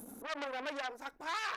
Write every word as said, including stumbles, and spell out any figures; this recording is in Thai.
ว่ามึงไม่ยอมซักผ้า